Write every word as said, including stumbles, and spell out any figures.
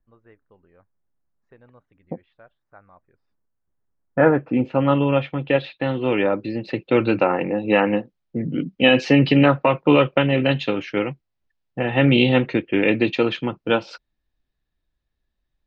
da zevkli oluyor. Senin nasıl gidiyor işler? Sen ne yapıyorsun? Evet, insanlarla uğraşmak gerçekten zor ya. Bizim sektörde de aynı. Yani yani seninkinden farklı olarak ben evden çalışıyorum. E, Hem iyi hem kötü. Evde çalışmak biraz